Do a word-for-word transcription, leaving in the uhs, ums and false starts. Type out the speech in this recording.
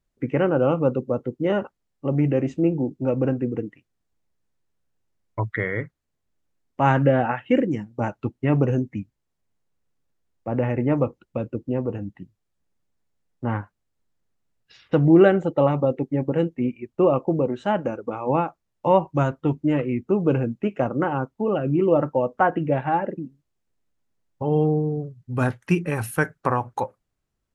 pikiran adalah batuk-batuknya lebih dari seminggu, nggak berhenti-berhenti. Oke. Pada akhirnya batuknya berhenti. Pada akhirnya batuknya berhenti. Nah, sebulan setelah batuknya berhenti, itu aku baru sadar bahwa, oh batuknya itu berhenti karena aku lagi luar kota tiga hari. Oh, berarti efek perokok.